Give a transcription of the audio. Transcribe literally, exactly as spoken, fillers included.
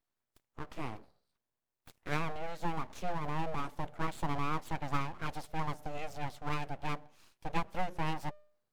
Okay. I'm using a Q and A method, question and answer, because I, I just feel it's the easiest way to get to get through things.